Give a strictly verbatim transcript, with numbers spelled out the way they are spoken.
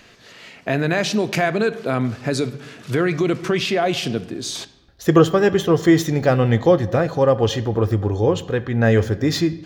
And the National Cabinet um, has a very good appreciation of this. Στην προσπάθεια επιστροφής στην κανονικότητα, η χώρα, όπως είπε ο Πρωθυπουργός, πρέπει να υιοθετήσει